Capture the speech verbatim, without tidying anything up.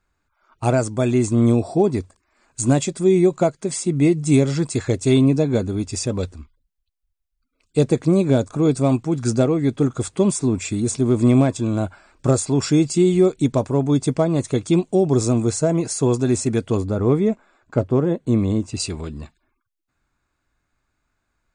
А раз болезнь не уходит, значит, вы ее как-то в себе держите, хотя и не догадываетесь об этом. Эта книга откроет вам путь к здоровью только в том случае, если вы внимательно прослушаете ее и попробуете понять, каким образом вы сами создали себе то здоровье, которое имеете сегодня.